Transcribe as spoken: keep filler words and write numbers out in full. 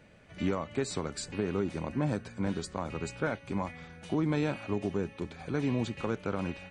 Ja kes oleks veel õigemad mehed nendest aegadest rääkima, kui meie lugupeetud levimuusika veteranid